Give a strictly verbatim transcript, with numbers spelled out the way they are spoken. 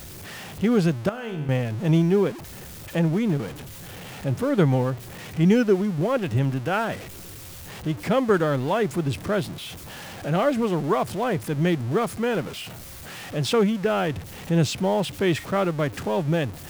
He was a dying man, and he knew it, and we knew it. And furthermore, he knew that we wanted him to die. He cumbered our life with his presence, and ours was a rough life that made rough men of us. And so he died in a small space crowded by twelve men